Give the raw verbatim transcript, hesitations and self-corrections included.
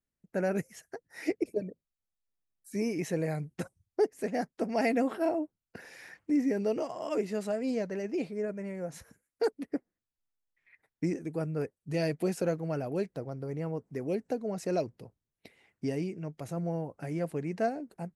Te la risa. Y se le- sí, y se levantó, se levantó más enojado, diciendo, no, y yo sabía, te les dije que no tenía que pasar. Y cuando, ya después eso era como a la vuelta, cuando veníamos de vuelta como hacia el auto. Y ahí nos pasamos ahí afuerita,